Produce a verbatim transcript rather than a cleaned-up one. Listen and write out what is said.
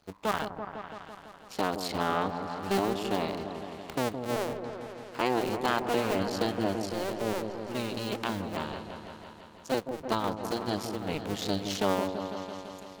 段、小桥、流水、瀑布，还有一大堆人生的植物，绿意盎然。这古道真的是美不胜收。